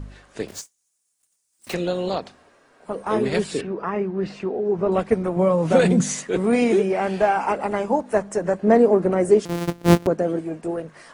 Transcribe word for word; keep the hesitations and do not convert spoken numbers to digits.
things. You can learn a lot. Well, I wish you, I wish you all the luck in the world. Thanks. Um, really, and uh, and I hope that uh, that many organizations, whatever you're doing,